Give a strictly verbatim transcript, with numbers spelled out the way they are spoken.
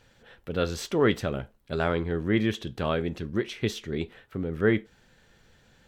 but as a storyteller, allowing her readers to dive into rich history from a very